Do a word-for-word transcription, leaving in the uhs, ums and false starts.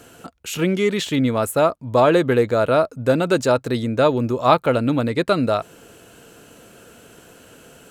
ಶೃಂಗೇರಿ ಶ್ರೀನಿವಾಸ, ಬಾಳೆ ಬೆಳೆಗಾರ, ದನದ ಜಾತ್ರೆಯಿಂದ ಒಂದು ಆಕಳನ್ನು ಮನೆಗೆ ತಂದ.